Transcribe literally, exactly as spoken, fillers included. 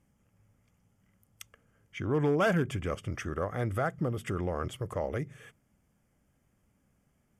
She wrote a letter to Justin Trudeau and V A C Minister Lawrence Macaulay